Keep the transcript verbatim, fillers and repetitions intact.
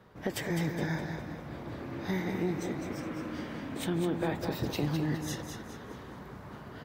That's great, but someone back to fifteen hundreds.